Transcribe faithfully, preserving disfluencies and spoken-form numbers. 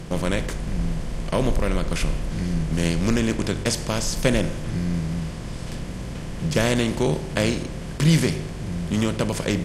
moo fa nekk aw ma problème ak Auchan mais mën nañ leen utal espace feneen jaay nañ ko ay privé ñu ñëw tabax fa ay